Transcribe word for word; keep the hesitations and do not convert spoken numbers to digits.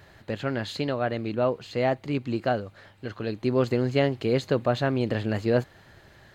personas sin hogar en Bilbao se ha triplicado. Los colectivos denuncian que esto pasa mientras en la ciudad